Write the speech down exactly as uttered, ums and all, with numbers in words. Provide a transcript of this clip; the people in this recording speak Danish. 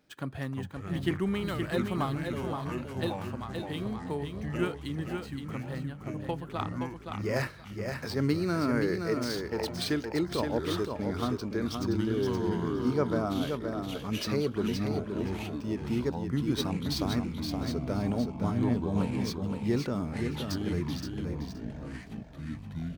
Kampagnes, kampagnes. Michael, du mener jo alt for mange, alt for mange, alt for mange penge på dyre, ineffektive kampagner. Kan du prøve at forklare det? Forklare? Ja, ja. Altså jeg mener, at, at specielt ældre opsætninger har en tendens til ikke at være rentable længere, fordi de ikke er bygget sammen med sejden. Altså der er enormt mange, hvor man i ældre, eller